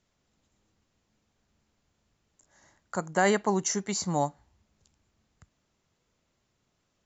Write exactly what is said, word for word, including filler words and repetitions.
когда я получу письмо